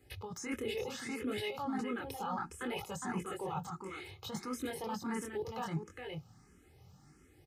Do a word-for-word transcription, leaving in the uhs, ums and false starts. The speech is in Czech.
pocit, že všechno řekl nebo napsal a nechce se opakovat. Přesto jsme se nakonec potkali.